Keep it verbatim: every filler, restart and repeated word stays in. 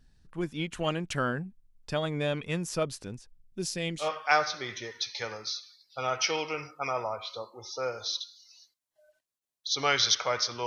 with each one in turn, telling them in substance the same. Up out of Egypt to kill us, and our children and our livestock with thirst. So Moses cried to the Lord.